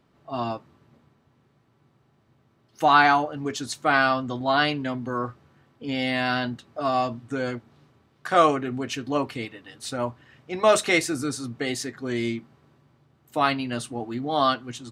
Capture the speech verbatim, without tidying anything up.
uh, file in which it's found, the line number, and uh, the code in which it located it. So in most cases, this is basically finding us what we want, which is